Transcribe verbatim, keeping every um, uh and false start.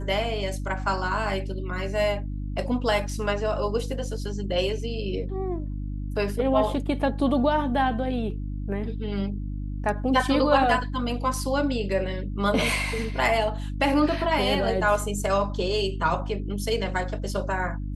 ideias para falar e tudo mais é, é complexo, mas eu, eu gostei dessas suas ideias e hum, foi, foi eu bom. Acho que tá tudo guardado aí, né? Uhum. Tá contigo. Tá tudo guardado a... também com a sua amiga, né? Manda um para ela, pergunta para ela e tal, assim, se é ok e tal, porque não sei, né? Vai que a pessoa tá